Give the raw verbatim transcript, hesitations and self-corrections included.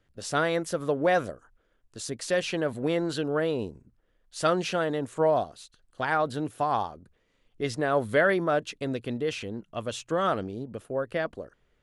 the science of the weather, the succession of winds and rain, sunshine and frost, clouds and fog, is now very much in the condition of astronomy before Kepler.